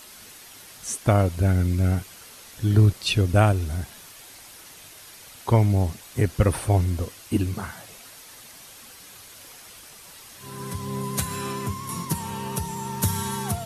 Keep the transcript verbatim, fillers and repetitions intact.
Stadan Lucio Dalla, como è profondo il mare.